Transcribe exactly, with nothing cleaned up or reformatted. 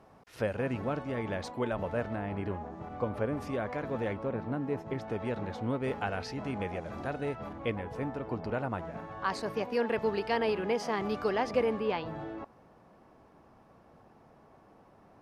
Ferrer y Guardia y la Escuela Moderna en Irún. Conferencia a cargo de Aitor Hernández este viernes nueve a las siete y media de la tarde en el Centro Cultural Amaya. Asociación Republicana Irunesa Nicolás Gerendiain.